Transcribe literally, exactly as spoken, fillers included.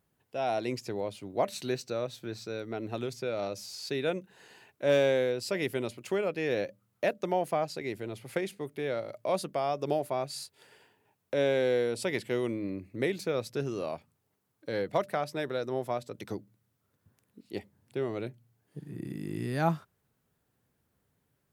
Der er links til vores watchliste også, hvis øh, man har lyst til at se den. Øh, så kan I finde os på Twitter, det er at The Morfars. Så kan I finde os på Facebook, det er også bare The Morfars. Øh, så kan I skrive en mail til os, det hedder øh, podcast snabel-a the morfars punktum d k. Ja, det var med det. Ja.